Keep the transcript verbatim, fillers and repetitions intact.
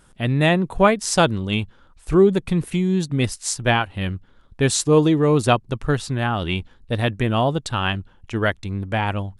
And then, quite suddenly, through the confused mists about him, there slowly rose up the personality that had been all the time directing the battle.